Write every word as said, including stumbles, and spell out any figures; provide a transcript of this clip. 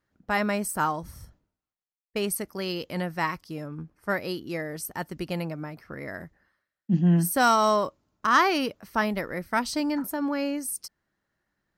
by myself, basically in a vacuum for eight years at the beginning of my career. Mm-hmm. So I find it refreshing in some ways.